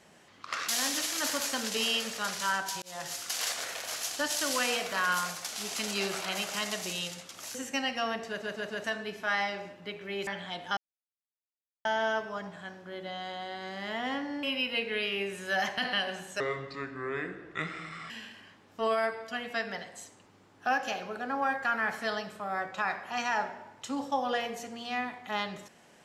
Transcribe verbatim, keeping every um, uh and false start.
And I'm just going to put some beans on top here. Just to weigh it down. You can use any kind of bean. This is going to go into it with, with, with seventy-five degrees Fahrenheit. Uh, one hundred eighty degrees centigrade for twenty-five minutes. Okay, we're going to work on our filling for our tart. I have two whole eggs in here and